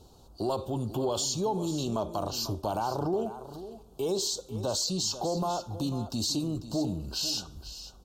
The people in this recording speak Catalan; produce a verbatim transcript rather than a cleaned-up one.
La puntuació mínima per superar-lo és de sis coma vint-i-cinc punts.